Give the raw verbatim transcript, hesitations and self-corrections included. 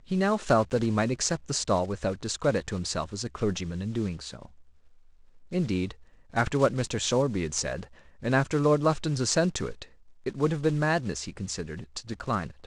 He now felt that he might accept the stall without discredit to himself as a clergyman in doing so. Indeed, after what Mister Sowerby had said, and after Lord Lufton's assent to it, it would have been madness, he considered, to decline it.